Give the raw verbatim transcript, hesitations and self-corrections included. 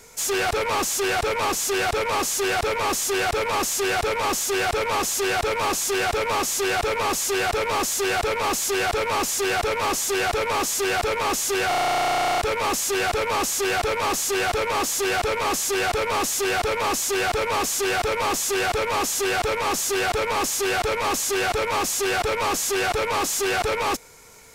Demacia, demacia, demacia, demacia, demacia, demacia, demacia, demacia, demacia, demacia, demacia, demacia, demacia, demacia, demacia, demacia, demacia, demacia, demacia, demacia, demacia, demacia, demacia, demacia, demacia, demacia, demacia, demacia, demacia, demacia, demacia, demacia, demacia.